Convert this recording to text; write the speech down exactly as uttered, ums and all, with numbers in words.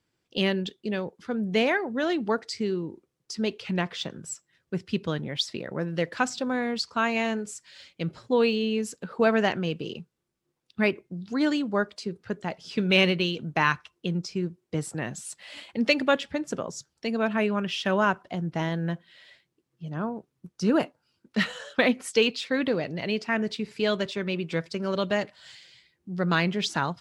And, you know, from there, really work to, to make connections with people in your sphere, whether they're customers, clients, employees, whoever that may be, right? Really work to put that humanity back into business and think about your principles. Think about how you want to show up and then, you know, do it, right? Stay true to it. And anytime that you feel that you're maybe drifting a little bit, remind yourself